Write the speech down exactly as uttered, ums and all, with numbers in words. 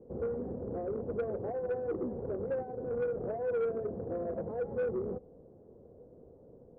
Uh, you should go all the way from here out of here, all the way uh, to High City.